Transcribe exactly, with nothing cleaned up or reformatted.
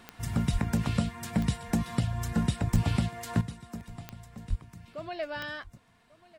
¿Cómo le va?